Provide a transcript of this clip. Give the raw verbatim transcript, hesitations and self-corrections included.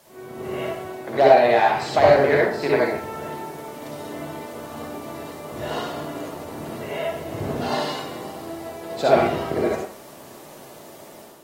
I've got a uh, spider here. See if I can. So,